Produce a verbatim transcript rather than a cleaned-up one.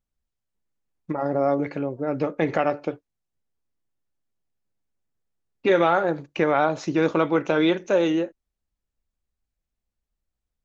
Más agradables que los gatos en carácter. ¿Qué va? ¿Qué va? Si yo dejo la puerta abierta, ella...